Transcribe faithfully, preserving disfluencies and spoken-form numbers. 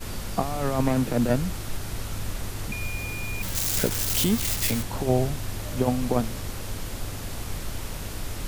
R. Ramankandan, Keith and Ko Yong Guan.